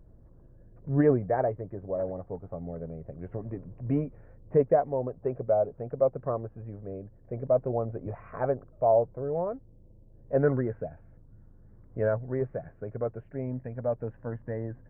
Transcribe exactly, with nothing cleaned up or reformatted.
really, that I think is what I want to focus on more than anything. Just be, take that moment, think about it, think about the promises you've made, think about the ones that you haven't followed through on, and then reassess. You know, reassess. Think about the stream, think about those first days.